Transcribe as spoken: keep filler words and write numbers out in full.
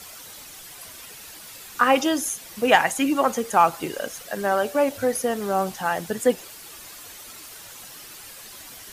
I just, but yeah, I see people on TikTok do this, and they're like, right person, wrong time. But it's like,